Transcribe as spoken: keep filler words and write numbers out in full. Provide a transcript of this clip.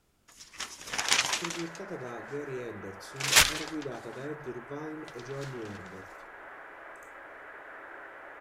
Progettata da Gary Anderson, era guidata da Eddie Irvine e Joanne Herbert.